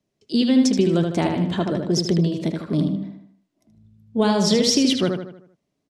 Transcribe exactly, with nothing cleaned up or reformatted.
Even to be looked at in public was beneath a queen. While Xerxes re-